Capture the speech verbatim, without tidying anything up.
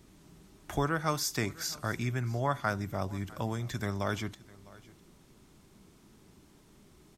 Porterhouse steaks are even more highly valued owing to their larger